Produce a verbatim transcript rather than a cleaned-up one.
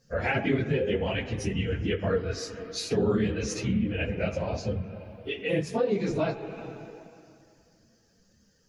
are happy with it. They want to continue and be a part of this story and this team, and I think that's awesome. And it's funny because last,